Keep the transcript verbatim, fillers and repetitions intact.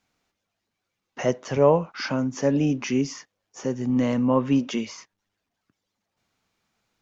Petro ŝanceliĝis, sed ne moviĝis.